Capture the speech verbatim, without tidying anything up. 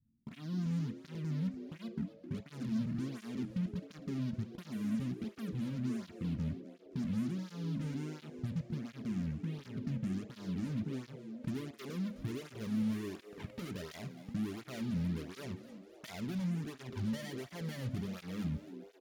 만드는 문제를 간단하게 설명을 드리면은